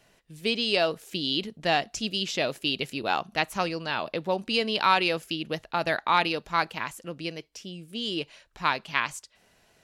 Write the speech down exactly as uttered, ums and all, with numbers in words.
video feed, the T V show feed, if you will. That's how you'll know. It won't be in the audio feed with other audio podcasts. It'll be in the T V podcast